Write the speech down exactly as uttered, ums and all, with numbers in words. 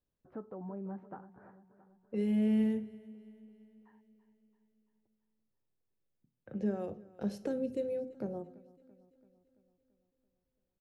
ちょっと思いました。えー、じゃあ、明日見てみようかな。